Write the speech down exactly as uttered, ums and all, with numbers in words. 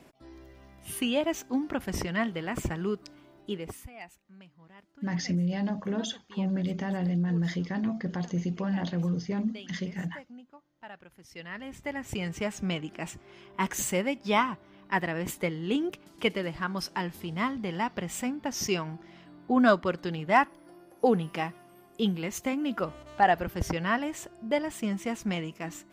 Si eres un profesional de la salud y deseas mejorar tu Maximiliano Kloss fue un militar alemán-mexicano que participó en la Revolución Mexicana. Técnico para profesionales de las ciencias médicas. Accede ya a través del link que te dejamos al final de la presentación. Una oportunidad única. Inglés técnico para profesionales de las ciencias médicas.